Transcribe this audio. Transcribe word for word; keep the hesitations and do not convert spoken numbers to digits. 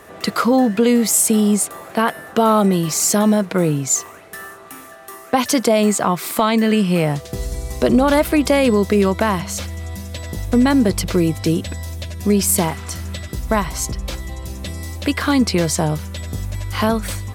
to cool blue seas that balmy summer breeze. Better days are finally here, but not every day will be your best. Remember to breathe deep, reset, rest. Be kind to yourself. Health